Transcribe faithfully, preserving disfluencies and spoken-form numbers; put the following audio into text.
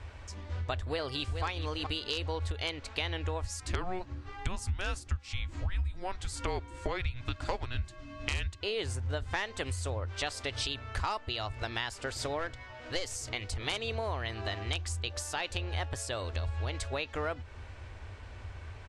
But will he will finally he be able to end Ganondorf's terror? Does Master Chief really want to stop fighting the Covenant? And is the Phantom Sword just a cheap copy of the Master Sword? This and many more in the next exciting episode of Wind Waker.